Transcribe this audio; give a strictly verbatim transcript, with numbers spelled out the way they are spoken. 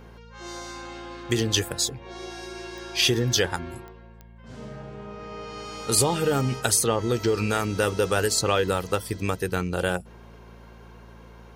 Birinci fəsil. Şirin cəhənnəm. Zahirən əsrarlı görünən dəbdəbəli saraylarda xidmət edənlərə,